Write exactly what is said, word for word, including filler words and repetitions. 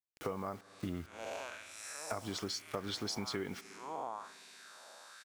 Pro Man. Mm. I've just listened. I've just listened to it in